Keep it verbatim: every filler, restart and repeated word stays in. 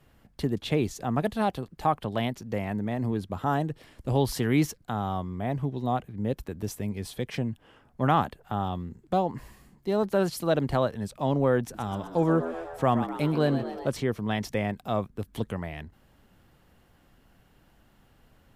to the chase. Um, I got to talk, to talk to Lance Dan, the man who is behind the whole series, um, man who will not admit that this thing is fiction or not. Um, well, yeah, let's, let's let him tell it in his own words. Um, over from England, let's hear from Lance Dan of The Flicker Man.